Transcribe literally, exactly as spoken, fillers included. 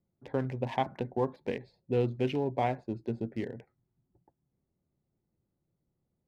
Return to the haptic workspace. Those visual biases disappeared.